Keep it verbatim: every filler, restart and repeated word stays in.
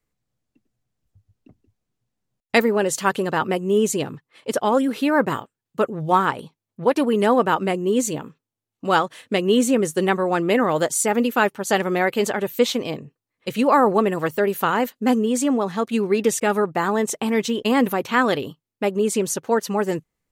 Everyone is talking about magnesium. It's all you hear about. But why? What do we know about magnesium? Well, magnesium is the number one mineral that seventy-five percent of Americans are deficient in. If you are a woman over thirty-five, magnesium will help you rediscover balance, energy, and vitality. Magnesium supports more than